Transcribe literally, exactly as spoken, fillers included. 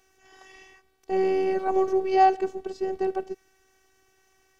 Eh, Ramón Rubial, que fue presidente del Partido